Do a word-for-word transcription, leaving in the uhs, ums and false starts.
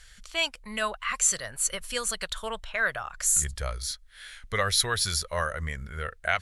Think no accidents. It feels like a total paradox. It does. But our sources are, I mean, they're